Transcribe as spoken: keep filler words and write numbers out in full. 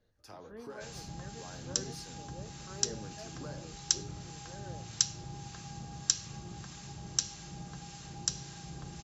Tyler Kress, Ryan Mason, Cameron Tillett.